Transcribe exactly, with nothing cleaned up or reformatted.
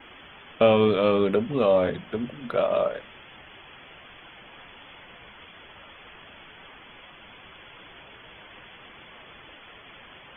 Ừ, ừ, đúng rồi, đúng rồi.